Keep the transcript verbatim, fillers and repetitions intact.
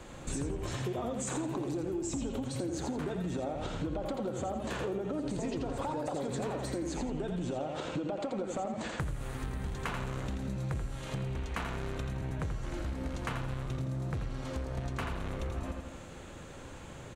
Et un discours que vous avez aussi, je trouve que c'est un discours d'abuseur, de batteur de femmes. Le gars qui dit « je te frappe parce que c'est un discours d'abuseur, de batteur de femmes ».